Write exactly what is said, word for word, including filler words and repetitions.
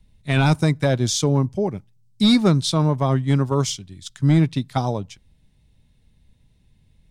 And I think that is so important. Even some of our universities, community colleges.